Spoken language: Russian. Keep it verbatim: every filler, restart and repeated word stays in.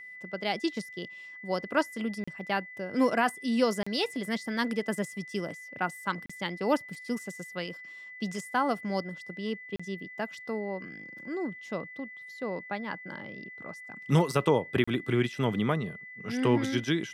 патриотический, вот, и просто люди не хотят, ну, раз ее заметили, значит, она где-то засветилась, раз сам Кристиан Диор спустился со своих пьедесталов модных, чтобы ей предъявить. Так что, ну, что, тут все понятно и просто. Но зато привлечено внимание, что mm-hmm. к Джи Джи,